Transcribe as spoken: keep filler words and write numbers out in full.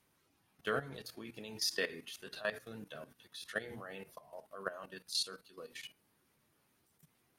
During its weakening stage, the typhoon dumped extreme rainfall around its circulation.